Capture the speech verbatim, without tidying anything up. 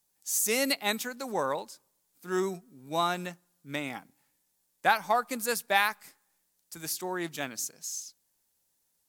Sin entered the world through one man. That harkens us back to the story of Genesis.